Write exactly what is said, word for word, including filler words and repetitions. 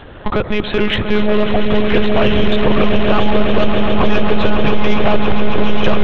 A népszerűsítő Vodafone Podcast Podcast programot támogatta, amelyet köszönhetünk még át, csak